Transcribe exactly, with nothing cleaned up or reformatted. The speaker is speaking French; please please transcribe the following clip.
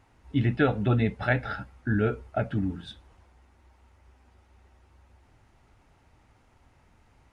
Il est ordonné prêtre le à Toulouse.